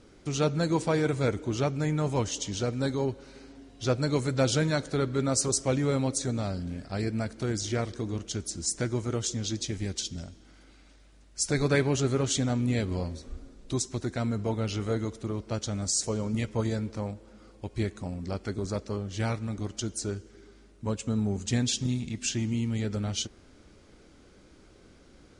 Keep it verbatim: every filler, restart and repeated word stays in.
Tu żadnego fajerwerku, żadnej nowości, żadnego, żadnego wydarzenia, które by nas rozpaliło emocjonalnie, a jednak to jest ziarnko gorczycy. Z tego wyrośnie życie wieczne. Z tego, daj Boże, wyrośnie nam niebo. Tu spotykamy Boga żywego, który otacza nas swoją niepojętą opieką. Dlatego za to ziarno gorczycy bądźmy Mu wdzięczni i przyjmijmy je do naszych